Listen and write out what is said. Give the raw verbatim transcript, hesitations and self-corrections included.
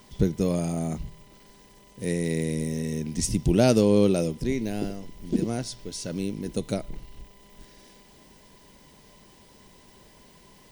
respecto a eh, el discipulado, la doctrina y demás, pues a mí me toca